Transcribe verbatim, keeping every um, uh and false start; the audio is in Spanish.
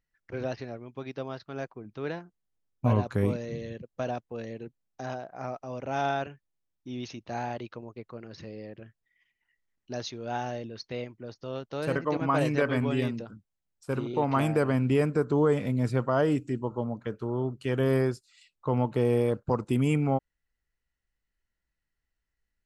relacionarme un poquito más con la cultura para Ok, poder, para poder a- a- ahorrar y visitar y como que conocer las ciudades, los templos, todo, todo ese ser sitio como me más parece muy bonito. independiente, ser Sí, como más claro. independiente tú en, en ese país, tipo como que tú quieres como que por ti mismo